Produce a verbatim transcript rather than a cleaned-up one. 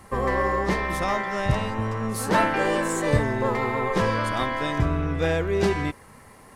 Something simple, something very neat.